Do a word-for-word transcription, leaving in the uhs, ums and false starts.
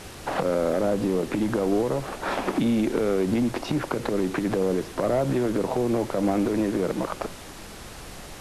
э, радиопереговоров и э, директив, которые передавались по радио Верховного командования Вермахта.